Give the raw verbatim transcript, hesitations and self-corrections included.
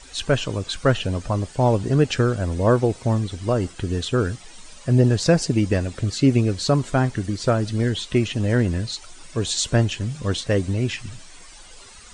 special expression upon the fall of immature and larval forms of life to this earth, and the necessity then of conceiving of some factor besides mere stationariness, or suspension, or stagnation.